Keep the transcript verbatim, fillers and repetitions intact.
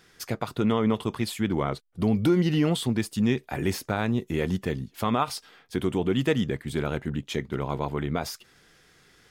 appartenant à une entreprise suédoise, dont deux millions sont destinés à l'Espagne et à l'Italie. Fin mars, c'est au tour de l'Italie d'accuser la République tchèque de leur avoir volé Mask.